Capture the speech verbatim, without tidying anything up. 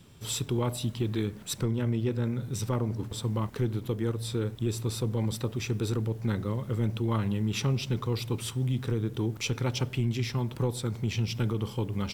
W sytuacji, kiedy spełniamy jeden z warunków, osoba kredytobiorcy jest osobą o statusie bezrobotnego, ewentualnie miesięczny koszt obsługi kredytu przekracza pięćdziesiąt procent miesięcznego dochodu.